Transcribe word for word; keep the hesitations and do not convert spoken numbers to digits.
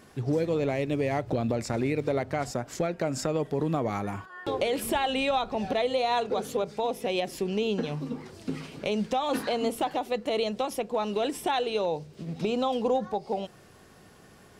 El juego de la N B A cuando al salir de la casa fue alcanzado por una bala. Él salió a comprarle algo a su esposa y a su niño. Entonces, en esa cafetería, entonces cuando él salió, vino un grupo con